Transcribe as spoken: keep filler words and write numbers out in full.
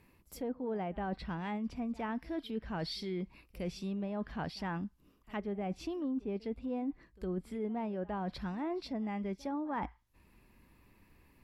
翠户来到长安参加科举考试，可惜没有考上。他就在清明节这天独自漫游到长安城南的郊外。